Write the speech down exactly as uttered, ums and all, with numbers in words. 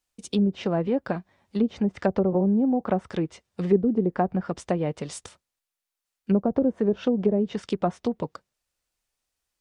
имя человека, личность которого он не мог раскрыть ввиду деликатных обстоятельств, но который совершил героический поступок,